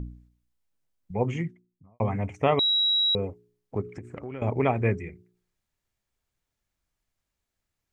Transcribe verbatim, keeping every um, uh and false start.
بابجي. اه انا عرفتها. كنت في اولى اولى اعدادي يعني.